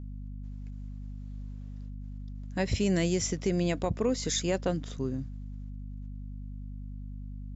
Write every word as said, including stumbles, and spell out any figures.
афина если ты меня попросишь я танцую